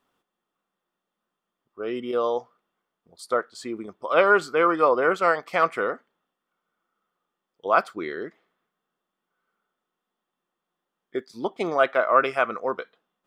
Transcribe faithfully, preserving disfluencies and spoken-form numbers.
Radial. We'll start to see if we can pull. There's, there we go. There's our encounter. Well, that's weird. It's looking like I already have an orbit.